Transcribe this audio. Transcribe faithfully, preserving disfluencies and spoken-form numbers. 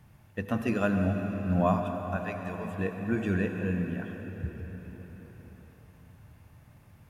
Est intégralement noir avec des reflets bleu-violet à la lumière.